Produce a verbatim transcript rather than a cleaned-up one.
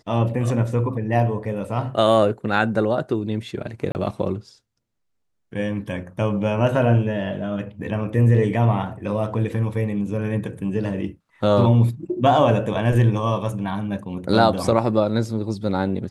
اه، بتنسوا اه. نفسكم في اللعب وكده صح؟ آه، يكون عدى الوقت ونمشي بعد كده بقى خالص. فهمتك. طب مثلا لما لما بتنزل الجامعة اللي هو كل فين وفين النزولة اللي انت بتنزلها دي، بتبقى اه. مبسوط بقى ولا بتبقى نازل اللي هو غصب عنك لا ومتقدر؟ بصراحة بقى لازم غصب عني،